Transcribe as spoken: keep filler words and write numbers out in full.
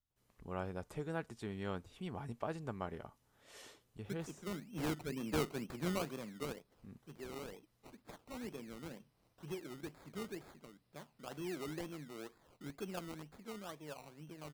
뭐라 해야 되나, 퇴근할 때쯤이면 힘이 많이 빠진단 말이야. 이게 헬스 그건 이해되는데, 그건 누구나 그런데 음. 그게 습관이 되면은 그게 오히려 지도될 수가 있다? 나도 원래는 뭐 일 끝나면은 피곤하게 아 운동하고